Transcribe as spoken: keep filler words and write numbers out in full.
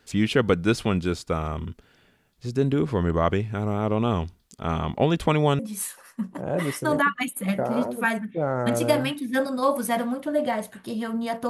future, but this one just um just didn't do it for me, Bobby. I don't I don't know. Um, only twenty-one. Disso. É, desse Não dá mais certo. A gente faz. cara. Antigamente, os anos novos eram muito legais, porque reunia todo